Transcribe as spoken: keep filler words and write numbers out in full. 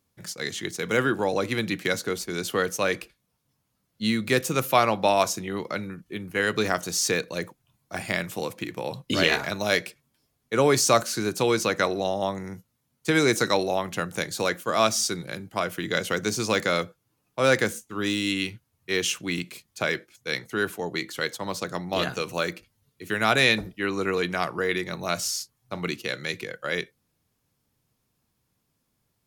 I guess you could say, but every role, like even D P S goes through this, where it's like you get to the final boss and you un- invariably have to sit like a handful of people, right? Yeah. And like it always sucks because it's always like a long, typically it's like a long-term thing. So like for us and, and probably for you guys, right? This is like a probably like a three-ish week type thing, three or four weeks, right? It's almost like a month yeah. of like, if you're not in, you're literally not raiding unless somebody can't make it, right?